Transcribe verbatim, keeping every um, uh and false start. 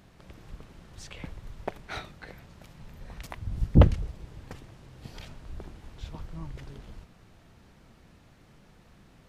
I'm scared. Oh, God. Just walking on, dude.